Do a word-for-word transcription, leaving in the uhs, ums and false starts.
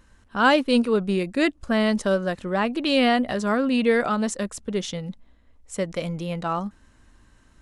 I think it would be a good plan to elect Raggedy Ann as our leader on this expedition," said the Indian doll.